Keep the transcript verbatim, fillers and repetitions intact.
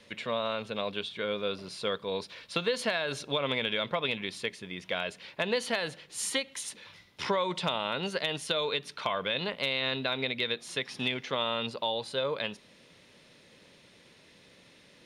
neutrons, and I'll just draw those as circles. So this has, what am I going to do? I'm probably going to do six of these guys. And this has six protons, and so it's carbon, and I'm going to give it six neutrons also, and